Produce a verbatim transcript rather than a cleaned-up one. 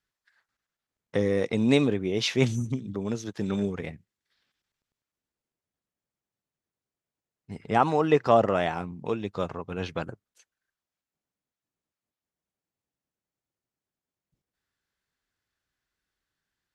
آآ النمر بيعيش فين بمناسبة النمور يعني؟ يا عم قُل لي قارة يا عم، قُل لي قارة بلاش بلد.